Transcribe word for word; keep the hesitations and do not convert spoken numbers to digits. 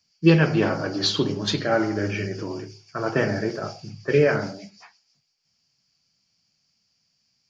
Viene avviata agli studi musicali dai genitori alla tenera età di tre anni.